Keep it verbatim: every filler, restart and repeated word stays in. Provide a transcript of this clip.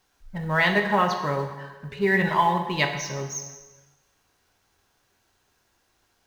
and Miranda Cosgrove appeared in all of the episodes.